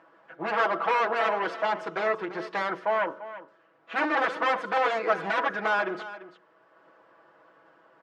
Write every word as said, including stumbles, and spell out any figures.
We have a call, we have a responsibility to stand firm. Human responsibility is never denied in